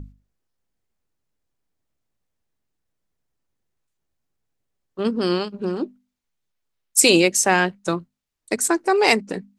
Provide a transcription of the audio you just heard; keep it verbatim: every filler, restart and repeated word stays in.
Ujú, ujú. Sí, exacto. Exactamente.